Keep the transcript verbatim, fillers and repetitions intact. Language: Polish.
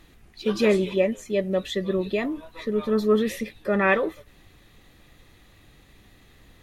"Siedzieli więc jedno przy drugiem wśród rozłożystych konarów."